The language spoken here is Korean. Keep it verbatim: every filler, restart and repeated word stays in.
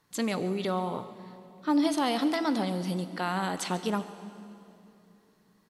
쯤에 오히려 한 회사에 한 달만 다녀도 되니까 자기랑